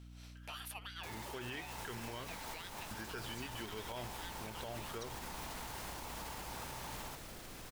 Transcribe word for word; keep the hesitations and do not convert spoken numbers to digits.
Vous croyez, comme moi, que les États-Unis durera longtemps encore ?